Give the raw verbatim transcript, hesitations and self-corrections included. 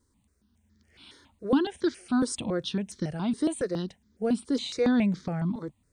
One of the first orchards that I visited was the Sharing Farm orchard.